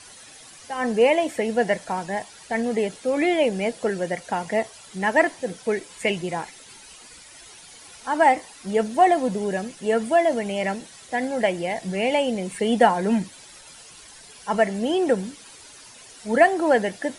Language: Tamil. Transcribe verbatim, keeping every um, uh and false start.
தான் வேலை செய்வதற்காக, தன்னுடைய தொழிலை மேற்கொள்வதற்காக நகரத்திற்குள் செல்கிறார். அவர் எவ்வளவு தூரம் எவ்வளவு நேரம் தன்னுடைய வேலையினை செய்தாலும் அவர் மீண்டும் உறங்குவதற்கு